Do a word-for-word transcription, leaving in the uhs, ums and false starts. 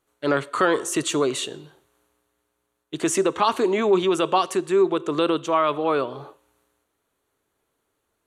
in our current situation. Because see, the prophet knew what he was about to do with the little jar of oil.